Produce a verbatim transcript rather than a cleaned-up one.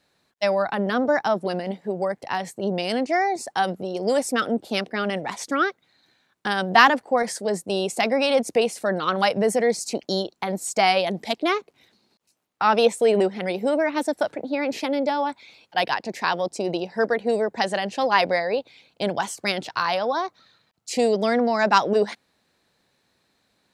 There were a number of women who worked as the managers of the Lewis Mountain Campground and Restaurant. Um, that, of course, was the segregated space for non-white visitors to eat and stay and picnic. Obviously, Lou Henry Hoover has a footprint here in Shenandoah. I got to travel to the Herbert Hoover Presidential Library in West Branch, Iowa, to learn more about Lou